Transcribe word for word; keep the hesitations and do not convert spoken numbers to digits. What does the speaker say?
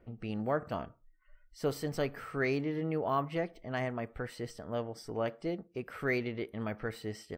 being worked on. So since I created a new object and I had my persistent level selected, it created it in my persistent